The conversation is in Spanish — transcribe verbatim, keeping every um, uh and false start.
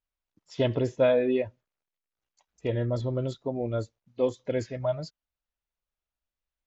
Siempre está de día. Tiene más o menos como unas dos, tres semanas.